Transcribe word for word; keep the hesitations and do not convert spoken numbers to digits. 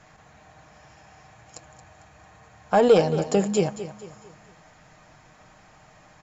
але ну ты где